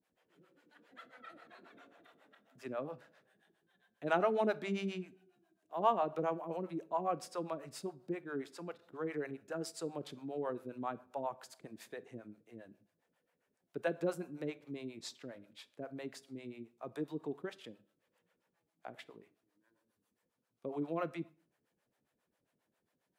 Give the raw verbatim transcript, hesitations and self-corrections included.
You know? And I don't want to be odd, but I, I want to be odd so much. He's so bigger, he's so much greater, and he does so much more than my box can fit him in. But that doesn't make me strange. That makes me a biblical Christian, actually. But we want to be